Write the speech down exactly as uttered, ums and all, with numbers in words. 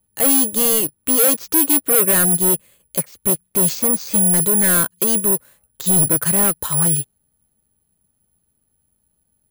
ꯑꯩꯒꯤ P H D ꯄ꯭ꯔꯣꯒ꯭ꯔꯥꯝꯒꯤ ꯑꯦꯛꯁꯄꯦꯛꯇꯦꯁꯟꯁꯤꯡ ꯑꯗꯨꯅ ꯑꯩꯕꯨ ꯀꯤꯕ ꯈꯔ ꯐꯥꯎꯍꯜꯂꯤ꯫